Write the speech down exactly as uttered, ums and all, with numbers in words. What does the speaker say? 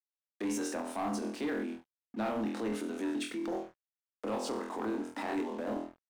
Bassist Alfonso Carey not only played for the Village People, but also recorded with Patti LaBelle,